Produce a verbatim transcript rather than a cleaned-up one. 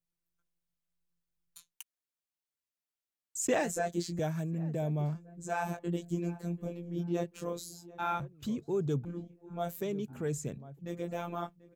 Sai a sake shiga hannun dama za a haɗu da ginin kamfanin Media Trust a P O W Mafeni Crescent daga dama.